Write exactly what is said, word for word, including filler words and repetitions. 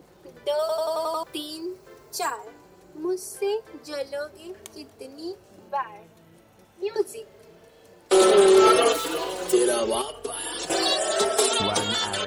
दो तीन चार, मुझसे जलोगे कितनी बार। म्यूजिक तेरा बाप